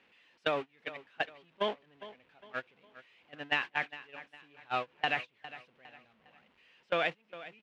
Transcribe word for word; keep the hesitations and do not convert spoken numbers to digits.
So you're going to cut people, and then you're going to cut marketing, and then that actually they don't see how that actually helps the brand on the line. So I think so. I think